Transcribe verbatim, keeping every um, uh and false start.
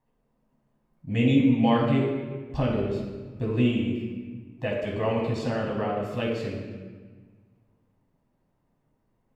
Many market pundits believe that the growing concern around inflation